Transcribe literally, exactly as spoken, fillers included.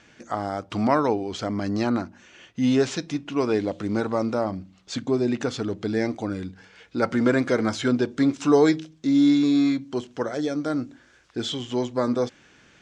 a Tomorrow, o sea, mañana. Y ese título de la primer banda psicodélica se lo pelean con el la primera encarnación de Pink Floyd, y pues por ahí andan esos dos bandas.